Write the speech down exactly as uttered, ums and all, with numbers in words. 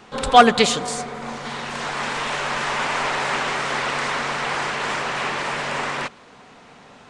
Politicians.